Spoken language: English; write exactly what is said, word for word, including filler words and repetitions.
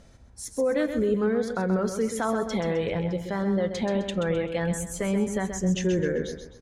Sportive lemurs are mostly solitary and defend their territory against same-sex intruders.